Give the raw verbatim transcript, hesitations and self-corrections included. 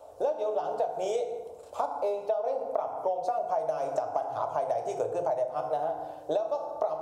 แล้วเดี๋ยวหลังจากนี้พรรคเองจะเร่งปรับโครงสร้างภายในจากปัญหาภายในที่เกิดขึ้นภายในพรรคนะฮะแล้วก็ปรับ